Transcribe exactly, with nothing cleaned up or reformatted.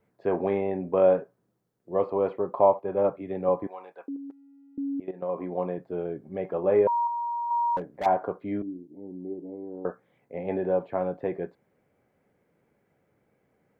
to win, but Russell Westbrook coughed it up. He didn't know if he wanted to. He didn't know if he wanted to make a layup. Got confused in midair and ended up trying to take a